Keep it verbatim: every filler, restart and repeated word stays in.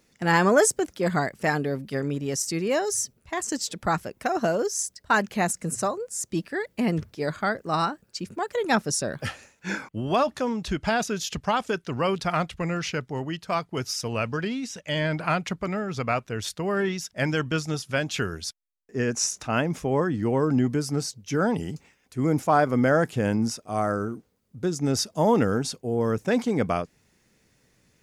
And I'm Elizabeth Gearhart, founder of Gear Media Studios, Passage to Profit co-host, podcast consultant, speaker, and Gearhart Law Chief Marketing Officer. Welcome to Passage to Profit, the road to entrepreneurship, where we talk with celebrities and entrepreneurs about their stories and their business ventures. It's time for your new business journey. Two in five Americans are business owners or thinking about